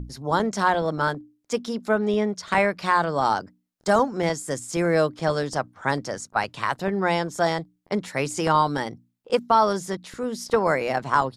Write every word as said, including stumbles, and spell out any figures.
Just one title a month to keep from the entire catalog. Don't miss The Serial Killer's Apprentice by Katherine Ramsland and Tracy Ullman. It follows the true story of how